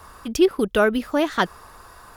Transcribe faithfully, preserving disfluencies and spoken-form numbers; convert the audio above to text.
ৰিদ্ধি সুতৰ বিষয়ে সাত